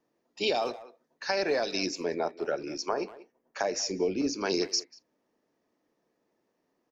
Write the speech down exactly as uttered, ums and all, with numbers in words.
Tial kaj realismaj, naturalismaj kaj simbolismaj ekspresoj